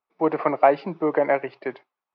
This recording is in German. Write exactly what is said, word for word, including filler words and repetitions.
wurde von reichen Bürgern errichtet.